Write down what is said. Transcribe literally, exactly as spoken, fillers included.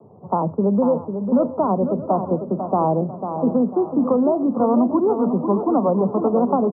facile, deve lottare per farsi aspettare. I suoi stessi colleghi trovano curioso che qualcuno voglia fotografare